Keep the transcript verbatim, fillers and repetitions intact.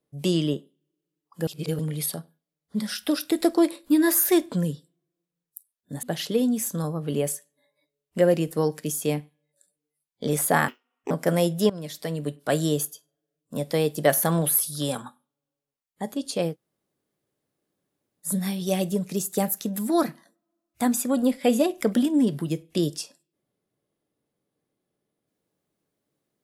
Билли, — говорит ему лиса. Да что ж ты такой ненасытный? Пошли они снова в лес, — говорит волк лисе. Лиса, ну-ка найди мне что-нибудь поесть, не то я тебя саму съем. Отвечает. Знаю я один крестьянский двор, там сегодня хозяйка блины будет печь.